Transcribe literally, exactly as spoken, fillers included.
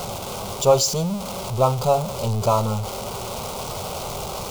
Joycelyn, Blanca and Garner.